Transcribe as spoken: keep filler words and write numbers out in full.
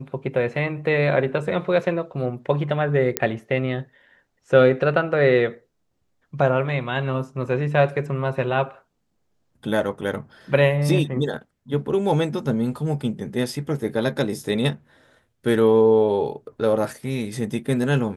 un poquito decente. Ahorita estoy un poco haciendo como un poquito más de calistenia. Estoy tratando de pararme de manos. No sé si sabes que es un muscle up. Claro, claro. Bre, Sí, sí. mira, yo por un momento también como que intenté así practicar la calistenia, pero la verdad es que sentí que no era lo